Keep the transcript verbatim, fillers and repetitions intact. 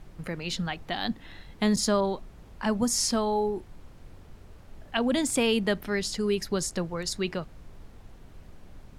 information like that. And so I was so, I wouldn't say the first two weeks was the worst week of